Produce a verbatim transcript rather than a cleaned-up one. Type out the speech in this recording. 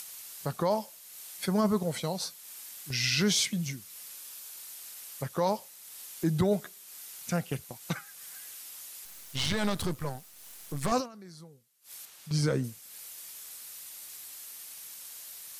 D'accord? Fais-moi un peu confiance. Je suis Dieu. D'accord? Et donc, t'inquiète pas. J'ai un autre plan. Va dans la maison d'Isaïe.